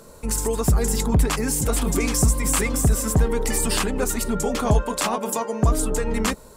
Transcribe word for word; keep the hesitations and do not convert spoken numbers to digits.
Bro, das einzig Gute ist, dass du wenigstens nicht singst. Es ist denn wirklich so schlimm, dass ich nur Bunker-Output habe? Warum machst du denn die mit?